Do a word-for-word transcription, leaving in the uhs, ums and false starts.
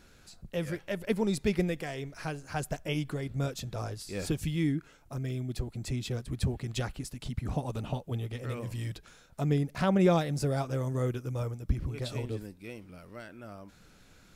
Every yeah. ev- everyone who's big in the game has has that A grade merchandise. Yeah. So for you, I mean, we're talking t-shirts, we're talking jackets that keep you hotter than hot when you're getting Bro. interviewed. I mean, how many items are out there on road at the moment that people we're can get hold of? We're changing the game. Like right now,